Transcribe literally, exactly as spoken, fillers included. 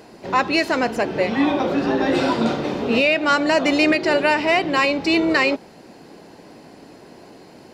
आप ये समझ सकते हैं। ये मामला दिल्ली में चल रहा है नाइनटीन नाइन